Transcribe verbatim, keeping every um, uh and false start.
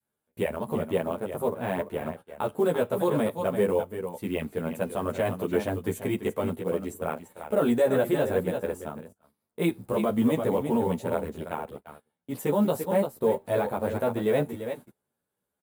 Pieno, ma come pieno? La piattaforma è pieno. Alcune piattaforme davvero si riempiono, nel senso hanno cento duecento iscritti e poi non ti puoi registrare. Però l'idea della fila sarebbe interessante. E probabilmente qualcuno comincerà a replicarla. Il secondo aspetto è la capacità degli eventi